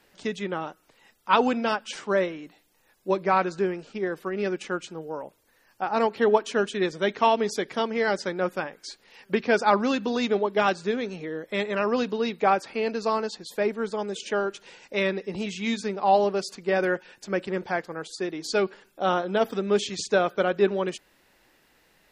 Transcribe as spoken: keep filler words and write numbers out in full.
Kid you not. I would not trade what God is doing here for any other church in the world. I don't care what church it is. If they called me and said, come here, I'd say, no thanks. Because I really believe in what God's doing here. And, and I really believe God's hand is on us. His favor is on this church. And, and He's using all of us together to make an impact on our city. So uh, enough of the mushy stuff, but I did want to